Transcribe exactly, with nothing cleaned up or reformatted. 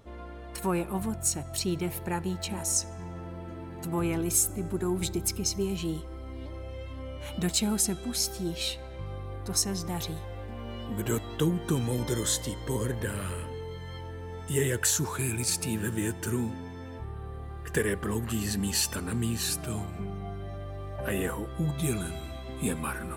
Tvoje ovoce přijde v pravý čas. Tvoje listy budou vždycky svěží. Do čeho se pustíš, to se zdaří. Kdo touto moudrostí pohrdá, je jak suché listí ve větru, které bloudí z místa na místo a jeho údělem je marnost.